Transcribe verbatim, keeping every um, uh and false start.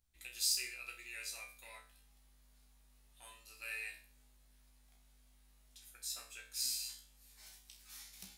You can just see the other videos I've got under there, different subjects.